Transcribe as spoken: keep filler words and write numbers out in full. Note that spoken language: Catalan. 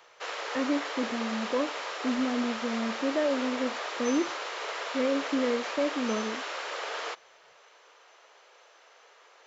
Aquest fotogrator és la literatura i els esperits que ha influenciat molt.